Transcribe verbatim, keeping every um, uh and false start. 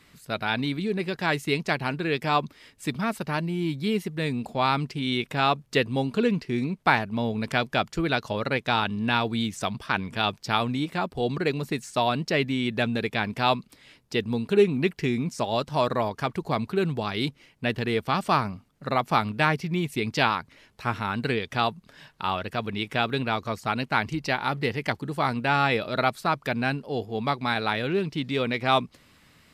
สถานีวิทยุในเครือข่ายเสียงจากฐานเรือครับสิบห้าสถานียี่สิบเอ็ดความถี่ครับเจ็ดโมงครึ่งถึงแปดโมงนะครับกับช่วงเวลาของรายการนาวีสัมพันธ์ครับเช้านี้ครับผมเริงมศิษย์สอนใจดีดำเนินรายการครับเจ็ดโมงครึ่งนึกถึงสทรครับทุกความเคลื่อนไหวในทะเลฟ้าฝั่งรับฟังได้ที่นี่เสียงจากทหารเรือครับเอาละครับวันนี้ครับเรื่องราวข่าวสารต่างๆที่จะอัปเดตให้กับคุณผู้ฟังได้รับทราบกันนั้นโอ้โหมากมายหลายเรื่องทีเดียวนะครับ